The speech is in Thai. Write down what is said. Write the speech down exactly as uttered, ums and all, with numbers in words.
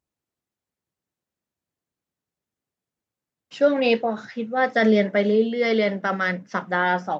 ช่วงนี้ปอคิดว่าจะเรียนไปเรื่อยๆเรียนประมาณสัปดาห์ละสอง